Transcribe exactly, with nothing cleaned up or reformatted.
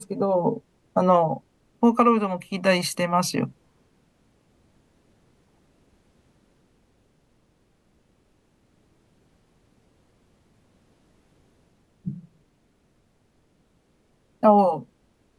ですけど、あの、ボーカロイドも聞いたりしてますよ。お